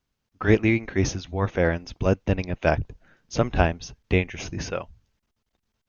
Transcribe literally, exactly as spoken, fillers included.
Greatly increases warfarin's blood-thinning effect, sometimes dangerously so.